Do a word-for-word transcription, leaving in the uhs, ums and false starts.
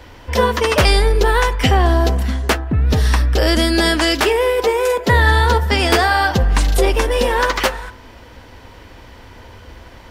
Coffee in my cup, couldn't never get enough of your love, taking me up.